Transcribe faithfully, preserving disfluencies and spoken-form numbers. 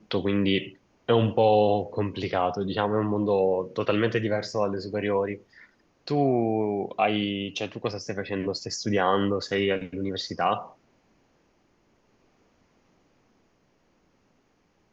quindi è un po' complicato, diciamo, è un mondo totalmente diverso dalle superiori. Tu hai, cioè, tu cosa stai facendo? Stai studiando? Sei all'università?